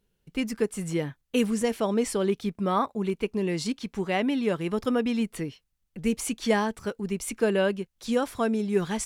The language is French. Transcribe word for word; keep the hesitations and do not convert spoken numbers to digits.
du quotidien et vous informer sur l'équipement ou les technologies qui pourraient améliorer votre mobilité. Des psychiatres ou des psychologues qui offrent un milieu rassurant